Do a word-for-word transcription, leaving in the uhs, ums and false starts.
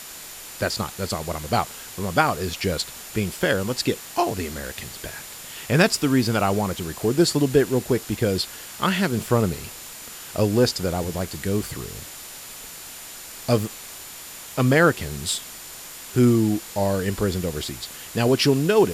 That's not that's not what I'm about. What I'm about is just being fair, and let's get all the Americans back. And that's the reason that I wanted to record this little bit real quick, because I have in front of me a list that I would like to go through of Americans who are imprisoned overseas. Now, what you'll notice